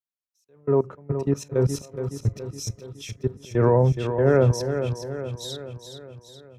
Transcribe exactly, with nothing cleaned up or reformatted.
Several committees have successfully each with their own chair and speakers.